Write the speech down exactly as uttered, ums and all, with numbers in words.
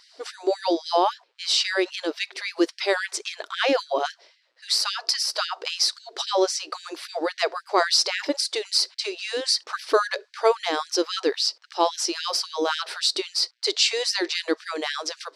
for moral law is sharing in a victory with parents in Iowa who sought to stop a school policy going forward that requires staff and students to use preferred pronouns of others. The policy also allowed for students to choose their gender pronouns and for